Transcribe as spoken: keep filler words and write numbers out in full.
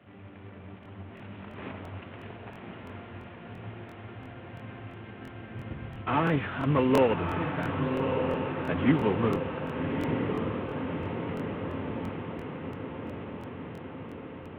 I am the Lord of this house, and you will move.